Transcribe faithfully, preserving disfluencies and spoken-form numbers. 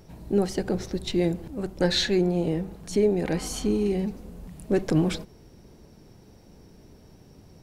Но, во всяком случае, в отношении темы России в этом может